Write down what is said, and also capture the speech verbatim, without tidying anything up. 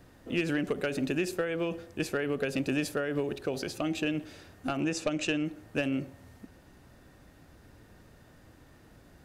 User input goes into this variable, this variable goes into this variable, which calls this function. Um, this function then